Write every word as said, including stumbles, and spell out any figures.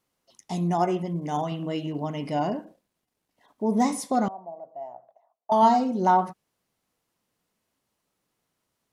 and not even knowing where you want to go? Well, that's what I'm all about. I love